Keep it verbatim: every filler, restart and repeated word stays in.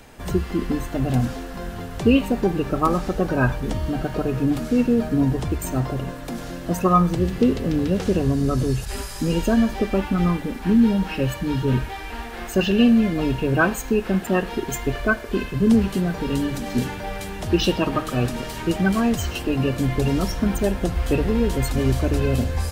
в сети Instagram. Риз опубликовала фотографию, на которой демонстрирует ногу в фиксаторе. По словам звезды, у нее перелом лодыжки. Нельзя наступать на ногу минимум шесть недель. К сожалению, мои февральские концерты и спектакли вынуждена перенести, пишет Орбакайте, признаваясь, что идет на перенос концертов впервые за свою карьеру.